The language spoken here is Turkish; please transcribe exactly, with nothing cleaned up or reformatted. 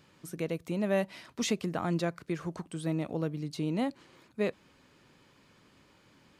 gerektiğini ve bu şekilde ancak bir hukuk düzeni olabileceğini ve